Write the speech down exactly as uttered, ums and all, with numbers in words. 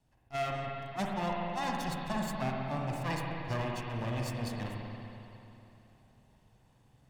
Um, I thought I'll just post that on the Facebook page and my listeners can